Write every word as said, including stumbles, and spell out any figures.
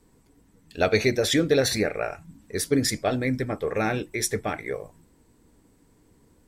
La vegetación de la sierra es principalmente matorral estepario.